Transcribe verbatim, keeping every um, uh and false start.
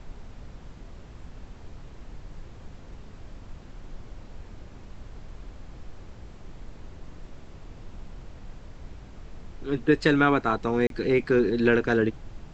तो चल मैं बताता हूँ, एक एक लड़का लड़की